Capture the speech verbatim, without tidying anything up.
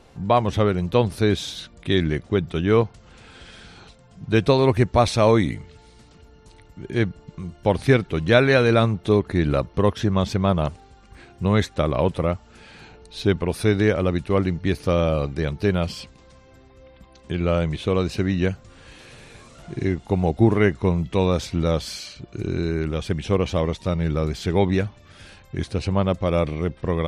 Vamos a ver entonces qué le cuento yo de todo lo que pasa hoy. Eh, por cierto, ya le adelanto que la próxima semana, no esta, la otra, se procede a la habitual limpieza de antenas en la emisora de Sevilla, eh, como ocurre con todas las, eh, las emisoras. Ahora están en la de Segovia esta semana para reprogramar